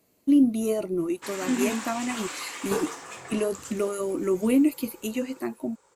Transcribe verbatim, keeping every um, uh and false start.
el invierno y todavía estaban ahí. Y, y lo, lo, lo bueno es que ellos están comprando